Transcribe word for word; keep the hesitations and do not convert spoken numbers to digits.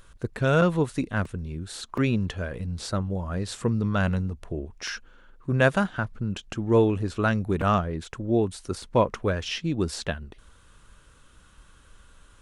The curve of the avenue screened her in some wise from the man in the porch, who never happened to roll his languid eyes towards the spot where she was standing.